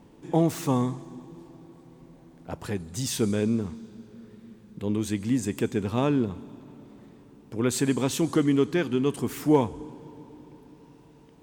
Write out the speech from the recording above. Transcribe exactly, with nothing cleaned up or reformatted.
Enfin, après dix semaines, dans nos églises et cathédrales, pour la célébration communautaire de notre foi,